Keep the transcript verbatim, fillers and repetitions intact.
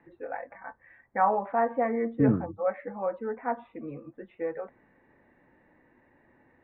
日剧来看，然后我发现日剧很多时候就是它取名字取的都